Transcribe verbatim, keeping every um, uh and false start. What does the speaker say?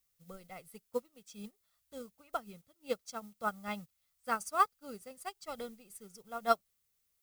bởi đại dịch covid mười chín từ Quỹ Bảo hiểm Thất nghiệp trong toàn ngành, rà soát gửi danh sách cho đơn vị sử dụng lao động.